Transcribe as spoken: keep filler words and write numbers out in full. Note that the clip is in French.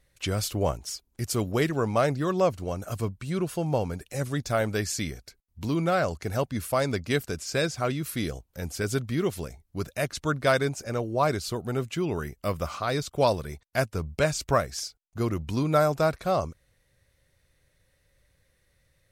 Just once. It's a way to remind your loved one of a beautiful moment every time they see it. Blue Nile can help you find the gift that says how you feel and says it beautifully, with expert guidance and a wide assortment of jewelry of the highest quality at the best price. Go to Blue Nile dot com.